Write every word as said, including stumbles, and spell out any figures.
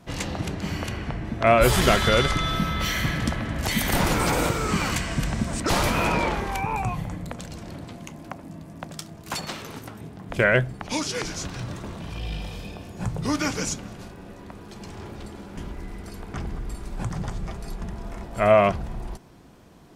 Uh, this is not good. Okay. Oh Jesus! Who did this? Uh.